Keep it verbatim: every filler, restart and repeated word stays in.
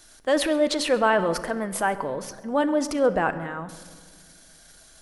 Those religious revivals come in cycles, and one was due about now.